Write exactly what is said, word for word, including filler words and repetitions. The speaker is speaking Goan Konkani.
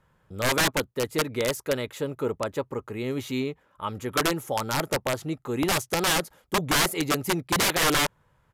नव्या पत्त्याचेर गॅस कनॅक्शन करपाच्या प्रक्रियेविशीं आमचेकडेन फोनार तपासणी करिनासतनाच तूं गॅस एजन्सींत कित्याक आयला?